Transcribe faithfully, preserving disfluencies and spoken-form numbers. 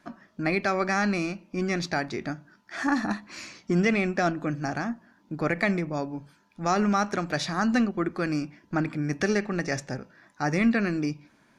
Night అవ్వగానే engine start చేయటం. Engine ఏంటో అనుకుంటున్నారా? గొరకండి బాబు. వాళ్ళు మాత్రం ప్రశాంతంగా పడుకొని మనకి నిద్ర లేకుండా చేస్తారు. అదేంటోనండి,